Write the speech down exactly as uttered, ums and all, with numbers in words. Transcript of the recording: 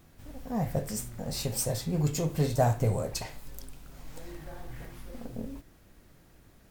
Eh, infatti, shifser, io cuccio più da te oggi.